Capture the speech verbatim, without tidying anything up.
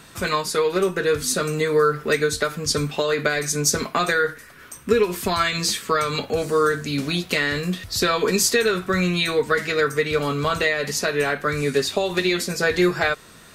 And also a little bit of some newer LEGO stuff and some poly bags and some other little finds from over the weekend. So instead of bringing you a regular video on Monday, I decided I'd bring you this haul video since I do have